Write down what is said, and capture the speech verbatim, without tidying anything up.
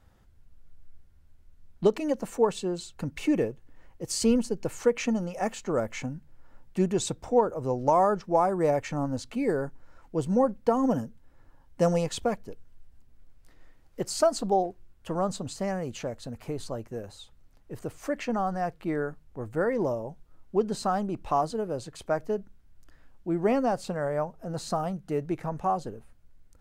Looking at the forces computed, it seems that the friction in the x direction, due to support of the large y reaction on this gear, was more dominant than we expected. It's sensible to run some sanity checks in a case like this. If the friction on that gear were very low, would the sign be positive as expected? We ran that scenario and the sign did become positive.